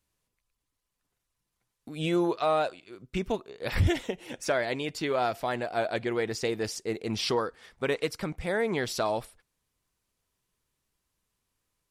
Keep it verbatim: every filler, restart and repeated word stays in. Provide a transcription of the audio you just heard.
You, uh, people, sorry, I need to uh, find a, a good way to say this in, in short, but it, it's comparing yourself